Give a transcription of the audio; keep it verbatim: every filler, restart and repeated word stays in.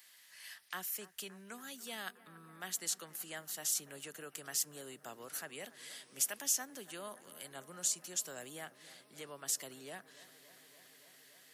hace que no haya más desconfianza, sino yo creo que más miedo y pavor, Javier. Me está pasando, yo en algunos sitios todavía llevo mascarilla